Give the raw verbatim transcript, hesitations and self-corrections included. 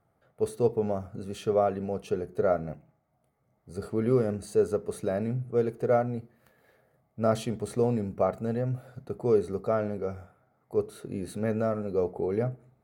postopoma zviševali moč elektrarne. Zahvaljujem se zaposlenim v elektrarni, našim poslovnim partnerjem, tako iz lokalnega kot iz mednarodnega okolja,